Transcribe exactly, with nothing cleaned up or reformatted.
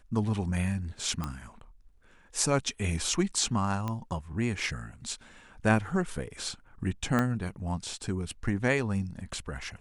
The little man smiled, such a sweet smile of reassurance that her face returned at once to its prevailing expression.